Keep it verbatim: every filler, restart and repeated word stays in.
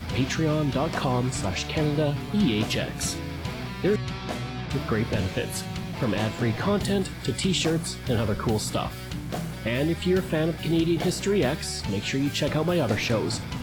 patreon.com slash Canada EHX. There's with great benefits, from ad-free content to t-shirts and other cool stuff. And if you're a fan of Canadian History X, make sure you check out my other shows,